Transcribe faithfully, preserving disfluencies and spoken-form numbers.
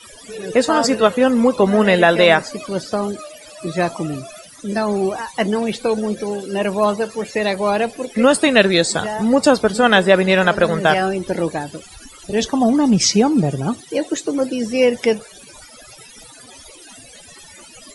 Es una situación muy común en la aldea. Situación ya común. No, no estoy muy nerviosa por ser ahora porque... No estoy nerviosa. Muchas personas ya vinieron a preguntar. Ya he interrogado. Pero es como una misión, ¿verdad? Yo costumo decir que